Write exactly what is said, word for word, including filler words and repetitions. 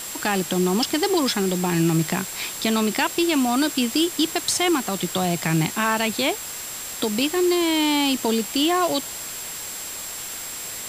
Το κάλυπτε ο νόμος και δεν μπορούσαν να τον πάνε νομικά. Και νομικά πήγε μόνο επειδή είπε ψέματα ότι το έκανε. Άραγε τον πήγανε η πολιτεία ότι